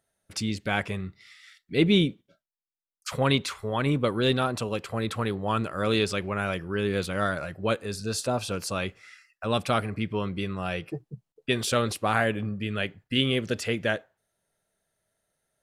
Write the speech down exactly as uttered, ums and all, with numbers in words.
tees back in maybe twenty twenty, but really not until like twenty twenty-one. The early is like when I like really was like, all right, like what is this stuff? So it's like, I love talking to people and being like, getting so inspired and being like, being able to take that